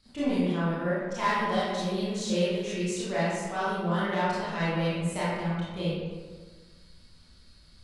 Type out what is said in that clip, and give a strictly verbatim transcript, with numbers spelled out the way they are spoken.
Afternoon, however, Tad had left Jimmy in the shade of the trees to rest while he wandered out to the highway and sat down to think.